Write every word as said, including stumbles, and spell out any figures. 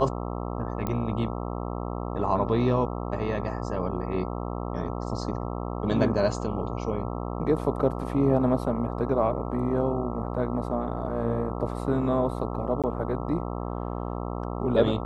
محتاجين نجيب العربية هي جاهزة ولا ايه؟ يعني تفاصيل بما انك درست الموضوع شوية. جيت فكرت فيها، انا مثلا محتاج العربية ومحتاج مثلا آه، تفاصيل ان انا اوصل كهرباء والحاجات دي، والأداء جميل.